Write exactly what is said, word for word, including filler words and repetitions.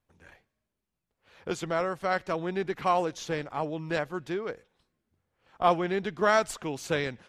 one day. As a matter of fact, I went into college saying, I will never do it. I went into grad school saying,